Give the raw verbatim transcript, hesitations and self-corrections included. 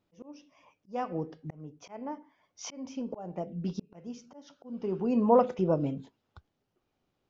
mesos hi ha hagut de mitjana cent cinquanta viquipedistes contribuint molt activament.